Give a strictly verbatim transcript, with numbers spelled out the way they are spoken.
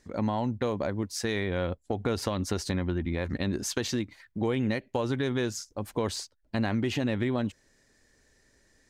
amount of, I would say, uh, focus on sustainability. I mean, and especially going net positive is, of course, an ambition everyone